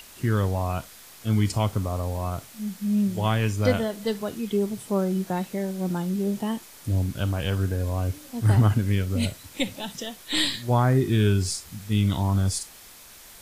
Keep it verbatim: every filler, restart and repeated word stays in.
hear a lot and we talk about a lot. Mm-hmm. Why is that? Did, the, did what you do before you got here remind you of that? No, in my everyday life okay. reminded me of that. Okay, gotcha. Why is being honest